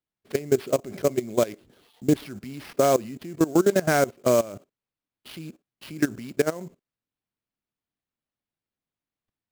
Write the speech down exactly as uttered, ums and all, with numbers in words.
famous up-and-coming, like, Mister Beast-style YouTuber. We're going to have uh, Cheat, Cheater Beatdown.